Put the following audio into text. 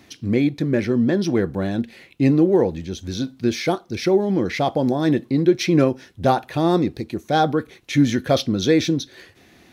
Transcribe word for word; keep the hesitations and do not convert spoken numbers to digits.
made-to-measure menswear brand in the world. You just visit the shop, the showroom or shop online at Indochino dot com. You pick your fabric, choose your customizations.